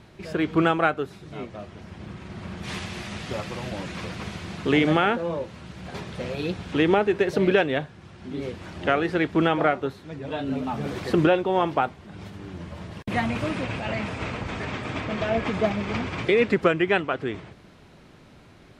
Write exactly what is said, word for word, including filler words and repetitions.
seribu enam ratus. lima lima titik sembilan ya. Kali seribu enam ratus. sembilan koma empat. Ini dibandingkan Pak Dwi.